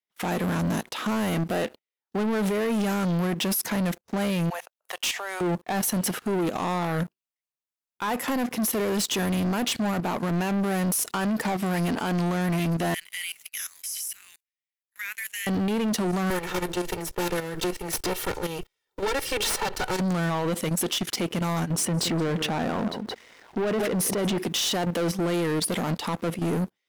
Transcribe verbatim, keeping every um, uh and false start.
fight around that time. But when we're very young, we're just kind of playing with the true essence of who we are. I kind of consider this journey much more about remembrance, uncovering, and unlearning than anything else. So rather than needing to learn how to do things better or do things differently, what if you just had to unlearn all the things that you've taken on since you were a child? What if instead you could shed those layers that are on top of you